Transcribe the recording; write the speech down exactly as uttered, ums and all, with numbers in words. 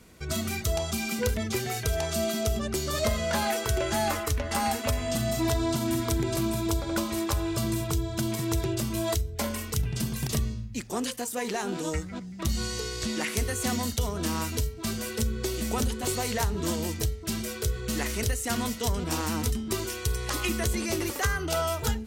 Y cuando estás bailando, la gente se amontona. Y cuando estás bailando, la gente se amontona y te siguen gritando.